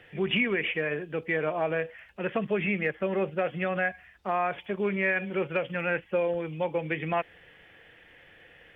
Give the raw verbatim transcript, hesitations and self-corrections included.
budziły się dopiero, ale, ale są po zimie, są rozdrażnione, a szczególnie rozdrażnione są, mogą być matki